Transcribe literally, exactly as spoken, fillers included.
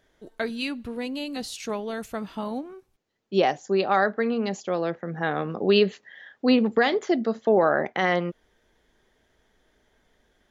Are you bringing a stroller from home? Yes, we are bringing a stroller from home. We've we've rented before, and